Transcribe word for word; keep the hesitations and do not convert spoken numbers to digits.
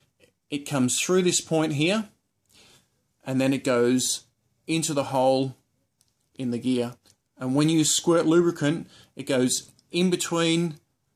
it comes through this point here, and then it goes into the hole in the gear. And when you squirt lubricant, it goes in between